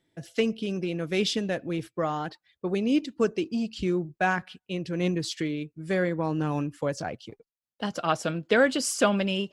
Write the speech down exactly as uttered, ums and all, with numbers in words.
thinking, the innovation that we've brought, but we need to put the E Q back into an industry very well known for its I Q. That's awesome. There are just so many